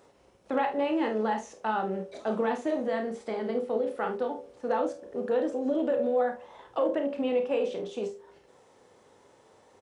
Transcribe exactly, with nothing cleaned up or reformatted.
threatening and less um, aggressive than standing fully frontal. So that was good. It's a little bit more open communication. She's